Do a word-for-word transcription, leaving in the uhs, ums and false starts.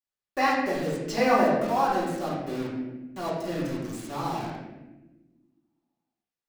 The fact that his tail had caught in something helped him to decide.